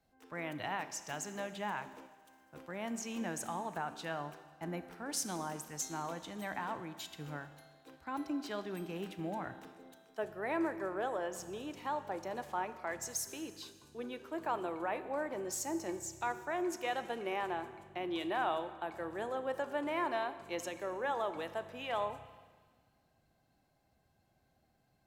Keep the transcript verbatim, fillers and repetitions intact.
Brand X doesn't know Jack, but Brand Z knows all about Jill, and they personalize this knowledge in their outreach to her, prompting Jill to engage more. The grammar gorillas need help identifying parts of speech. When you click on the right word in the sentence, our friends get a banana. And you know, a gorilla with a banana is a gorilla with appeal.